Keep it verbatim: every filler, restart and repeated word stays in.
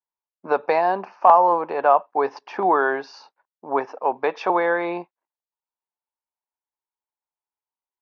The band followed it up with tours with Obituary,